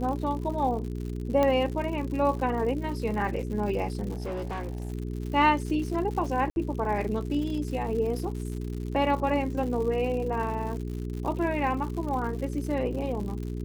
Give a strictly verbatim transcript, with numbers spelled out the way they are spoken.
no son como de ver, por ejemplo, canales nacionales. No, ya eso no se ve tanto. O sea, sí suele pasar tipo para ver noticias y eso, pero por ejemplo novelas o programas como antes sí se veía, ya no.